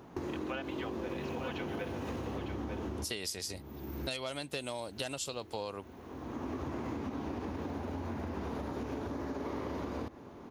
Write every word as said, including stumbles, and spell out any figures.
Para mí Jumper, es como Jumper, como Jumper. Sí, sí, sí. No, igualmente no, ya no solo por